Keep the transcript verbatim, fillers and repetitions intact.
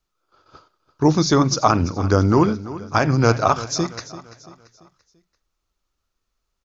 Rufen Sie uns an unter null einhundertachtzig